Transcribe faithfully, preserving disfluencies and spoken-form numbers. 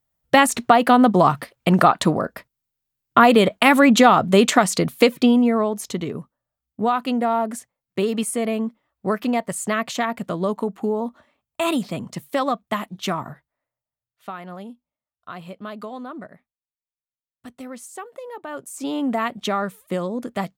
Best bike on the block, and got to work. I did every job they trusted fifteen-year-olds to do. Walking dogs, babysitting, working at the snack shack at the local pool, anything to fill up that jar. Finally, I hit my goal number. But there was something about seeing that jar filled that